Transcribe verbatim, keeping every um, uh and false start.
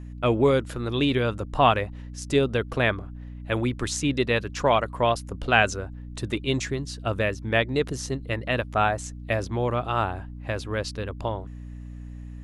A word from the leader of the party stilled their clamor, and we proceeded at a trot across the plaza to the entrance of as magnificent an edifice as mortal eye has rested upon.